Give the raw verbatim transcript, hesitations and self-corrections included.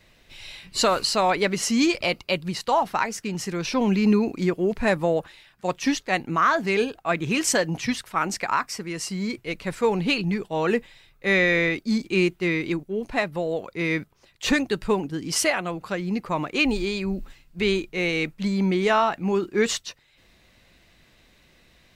Så, så jeg vil sige, at, at vi står faktisk i en situation lige nu i Europa, hvor, hvor Tyskland meget vel, og i det hele taget den tysk-franske akse, vil jeg sige, kan få en helt ny rolle øh, i et øh, Europa, hvor øh, tyngdepunktet, især når Ukraine kommer ind i E U, vil øh, blive mere mod øst.